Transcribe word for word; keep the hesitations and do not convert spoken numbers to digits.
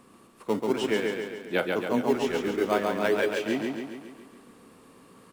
V konkurse, jak to v konkurse vybývají nejlepší,